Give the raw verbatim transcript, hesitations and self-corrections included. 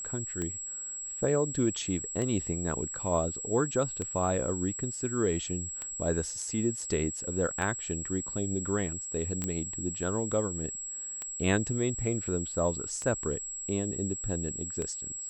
country failed to achieve anything that would cause or justify a reconsideration by the seceded states of their action to reclaim the grants they had made to the general government and to maintain for themselves a separate and independent existence.